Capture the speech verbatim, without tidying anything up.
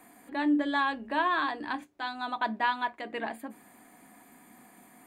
Gandalagan, hasta nga makadangat ka tira sa